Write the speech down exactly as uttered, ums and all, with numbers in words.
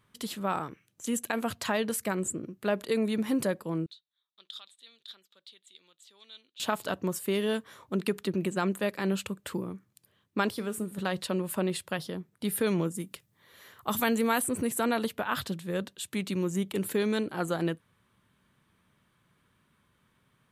richtig wahr. Sie ist einfach Teil des Ganzen, bleibt irgendwie im Hintergrund. Und trotzdem transportiert sie Emotionen, schafft Atmosphäre und gibt dem Gesamtwerk eine Struktur. Manche wissen vielleicht schon, wovon ich spreche. Die Filmmusik. Auch wenn sie meistens nicht sonderlich beachtet wird, spielt die Musik in Filmen also eine